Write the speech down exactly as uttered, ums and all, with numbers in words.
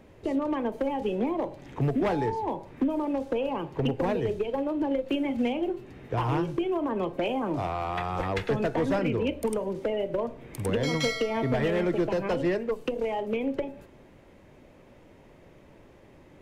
Que no manosea dinero. ¿Cómo cuáles? No, no manosea. ¿Cómo cuáles? Le llegan los maletines negros. Ajá. Ahí sí no manosean. Ah, usted son está acosando. Son ridículos ustedes dos. Bueno, yo no sé qué hacen, imagínense lo que usted está haciendo. Que realmente